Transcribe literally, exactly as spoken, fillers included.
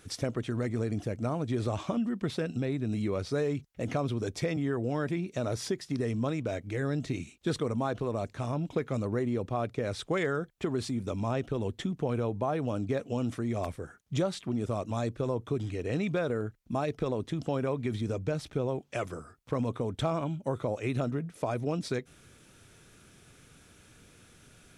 Its temperature regulating technology is one hundred percent made in the U S A and comes with a ten-year warranty and a sixty-day money-back guarantee. Just go to my pillow dot com, click on the radio podcast square to receive the MyPillow two point oh buy one, get one free offer. Just when you thought MyPillow couldn't get any better, MyPillow two point oh gives you the best pillow ever. Promo code TOM or call eight hundred, five one six